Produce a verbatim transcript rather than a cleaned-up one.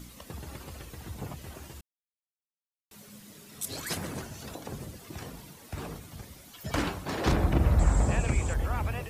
Enemies are dropping into